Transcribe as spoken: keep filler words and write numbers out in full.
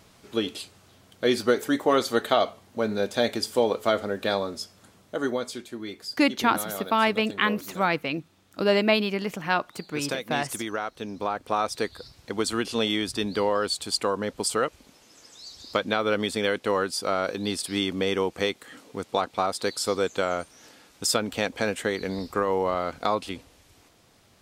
bleach. I use about three quarters of a cup when the tank is full at five hundred gallons, every once or two weeks. Good chance of surviving and thriving, although they may need a little help to breed at first. This tank needs to be wrapped in black plastic. It was originally used indoors to store maple syrup, but now that I'm using it outdoors, uh, it needs to be made opaque with black plastic so that uh, the sun can't penetrate and grow uh, algae.